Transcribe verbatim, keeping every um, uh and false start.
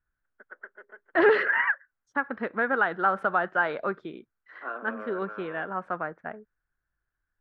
ช่างมันเถอะไม่เป็นไรเราสบายใจโอเคอ่นั่นคือโอเคาแล้วเราสบายใจ